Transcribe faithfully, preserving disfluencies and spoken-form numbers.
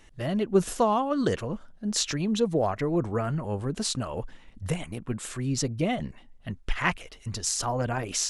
Then it would thaw a little, and streams of water would run over the snow. Then it would freeze again and pack it into solid ice.